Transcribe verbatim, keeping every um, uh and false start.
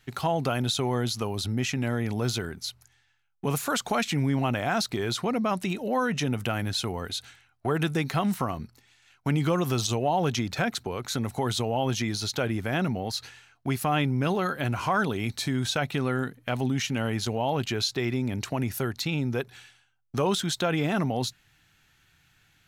We call dinosaurs those missionary lizards. Well, the first question we want to ask is, what about the origin of dinosaurs? Where did they come from? When you go to the zoology textbooks, and of course zoology is the study of animals, we find Miller and Harley, two secular evolutionary zoologists, stating in twenty thirteen that those who study animals